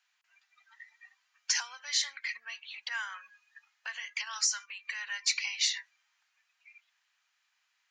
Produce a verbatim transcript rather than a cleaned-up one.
Television can make you dumb, but it can also be good education.